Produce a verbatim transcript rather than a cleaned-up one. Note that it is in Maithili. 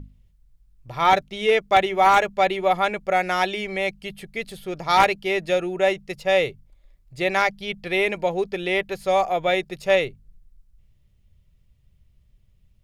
भारतीय परिवार परिवहन प्रणालीमे किछु किछु सुधारके जरूरति छै, जेनाकि ट्रेन बहुत लेट सँ अबैत छै।